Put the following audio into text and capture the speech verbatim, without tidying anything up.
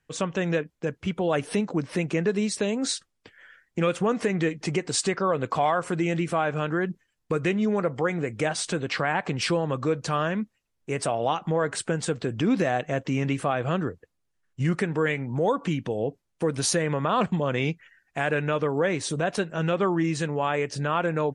something that, that people, I think, would think into these things. You know, it's one thing to, to get the sticker on the car for the Indy five hundred, but then you want to bring the guests to the track and show them a good time. It's a lot more expensive to do that at the Indy five hundred. You can bring more people for the same amount of money at another race. So that's a, another reason why it's not a no